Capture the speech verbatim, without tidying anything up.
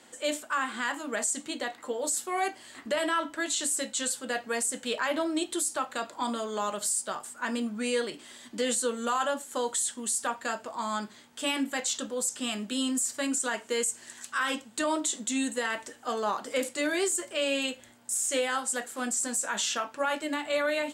If I have a recipe that calls for it, then I'll purchase it just for that recipe. I don't need to stock up on a lot of stuff. I mean, really, there's a lot of folks who stock up on canned vegetables, canned beans, things like this. I don't do that a lot. If there is a sales, like for instance a ShopRite in that area